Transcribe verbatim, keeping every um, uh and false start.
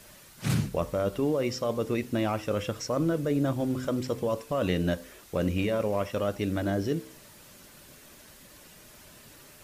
وفاة وإصابة اثني عشر شخصا بينهم خمسة أطفال وانهيار عشرات المنازل